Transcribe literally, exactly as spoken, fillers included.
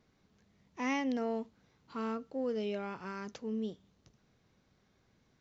I know how good you are to me.